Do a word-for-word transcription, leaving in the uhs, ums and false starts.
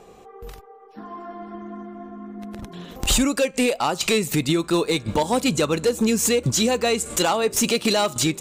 शुरू करते हैं आज के इस वीडियो को एक बहुत ही जबरदस्त न्यूज से। जी हाँ गाइस, त्राव एफसी के खिलाफ जीत